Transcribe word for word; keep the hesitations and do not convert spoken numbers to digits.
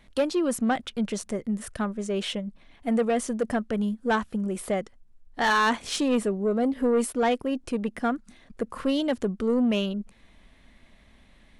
Genji was much interested in this conversation, and the rest of the company laughingly said, "Ah, she is a woman who is likely to become the queen of the Blue Mane."